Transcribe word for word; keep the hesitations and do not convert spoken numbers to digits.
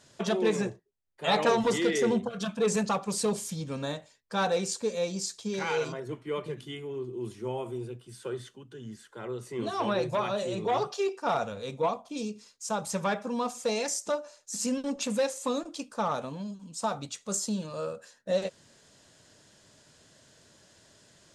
pode apresentar. É aquela música que você não pode apresentar para o seu filho, né? Cara, é isso que é isso que. Cara, é... mas o pior é que aqui os, os jovens aqui só escutam isso, cara. Assim, não, é igual, latinos, é igual né? aqui, cara. É igual aqui, sabe? Você vai para uma festa, se não tiver funk, cara, não sabe? Tipo assim, é,